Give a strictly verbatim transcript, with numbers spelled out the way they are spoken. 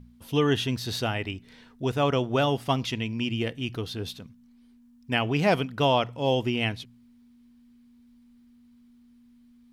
flourishing society without a well-functioning media ecosystem. Now, we haven't got all the answers.